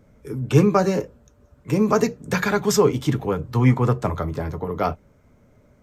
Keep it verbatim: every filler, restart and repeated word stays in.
現場で、現場でだからこそ生きる子はどういう子だったのかみたいなところが、